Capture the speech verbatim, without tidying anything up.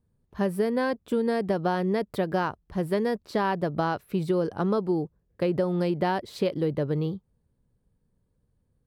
ꯐꯖꯅ ꯆꯨꯅꯗꯕ ꯅꯠꯇ꯭ꯔꯒ ꯐꯖꯅ ꯆꯥꯗꯕ ꯐꯤꯖꯣꯜ ꯑꯃꯕꯨ ꯀꯩꯗꯧꯉꯩꯗ ꯁꯦꯠꯂꯣꯏꯗꯕꯅꯤ꯫